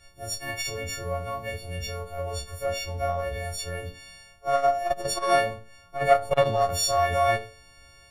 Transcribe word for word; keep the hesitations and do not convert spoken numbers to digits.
That's naturally true. I'm not making a joke. I was professional ballet dancing. Uh, at the time, I got quite a lot of side-eye.